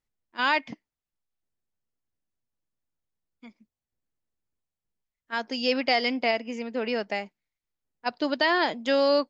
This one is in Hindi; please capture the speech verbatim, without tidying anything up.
आठ। हाँ तो ये भी टैलेंट है, हर किसी में थोड़ी होता है। अब तू बता, जो